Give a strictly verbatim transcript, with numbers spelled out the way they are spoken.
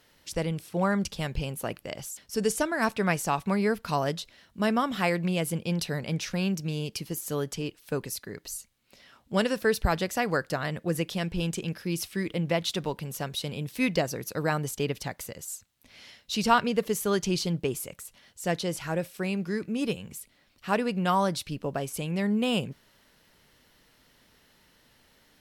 that informed campaigns like this. So the summer after my sophomore year of college, my mom hired me as an intern and trained me to facilitate focus groups. One of the first projects I worked on was a campaign to increase fruit and vegetable consumption in food deserts around the state of Texas. She taught me the facilitation basics, such as how to frame group meetings, how to acknowledge people by saying their name,